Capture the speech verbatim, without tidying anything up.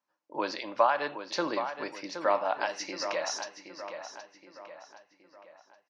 was invited to live with his brother as his guest.